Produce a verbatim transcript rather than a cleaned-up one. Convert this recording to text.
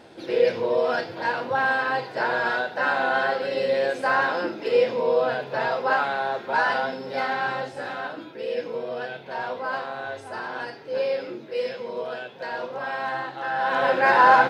ปิหุตตวาจาตาริสัมปิหุตตวาปัญญาสัมปิหุตตวาสัตถิมปิหุตตวาอารา